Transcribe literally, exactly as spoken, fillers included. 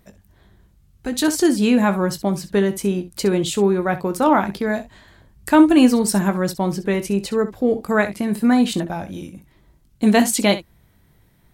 But just as you have a responsibility to ensure your records are accurate, companies also have a responsibility to report correct information about you. Investigate